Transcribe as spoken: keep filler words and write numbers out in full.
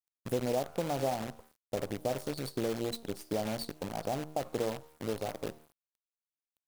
venerat com a sant per diverses esglésies cristianes i com a sant patró de Zarre.